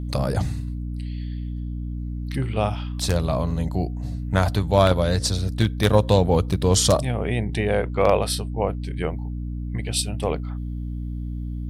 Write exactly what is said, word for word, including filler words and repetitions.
ja kyllä. Siellä on niinku nähty vaiva ja itse asiassa Tytti Roto voitti tuossa. Joo, India Gaalassa voitti jonkun, mikä se nyt olikaan?